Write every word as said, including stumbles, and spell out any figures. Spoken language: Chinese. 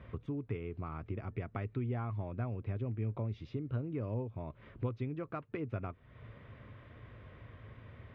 有主题嘛，伫咧后壁排队啊吼，咱有听众朋友讲伊是新朋友吼，目前就甲八十六。